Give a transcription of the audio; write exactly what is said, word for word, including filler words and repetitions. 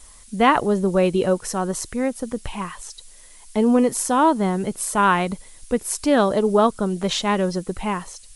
That was the way the oak saw the spirits of the past, and when it saw them it sighed, but still it welcomed the shadows of the past.